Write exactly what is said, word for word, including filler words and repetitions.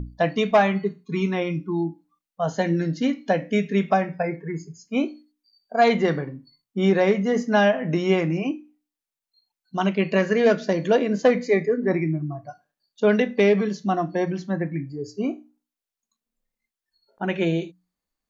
Thirty point three nine two percent నుంచి thirty three point five three సిక్స్కి rise చేయబడింది. ఈ రైజ్ చేసిన డిఏని మనకి ట్రెజరీ వెబ్సైట్లో ఇన్సైట్ చేయడం జరిగిందనమాట. చూడండి, పే బిల్స్, మనం పే బిల్స్ మీద క్లిక్ చేసి మనకి